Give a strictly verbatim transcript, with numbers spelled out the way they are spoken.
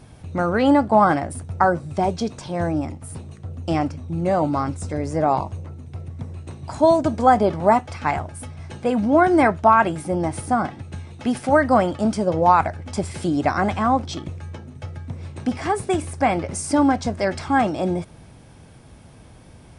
Marine iguanas are vegetarians and no monsters at all. Cold-blooded reptiles, they warm their bodies in the sun before going into the water to feed on algae. Because they spend so much of their time in the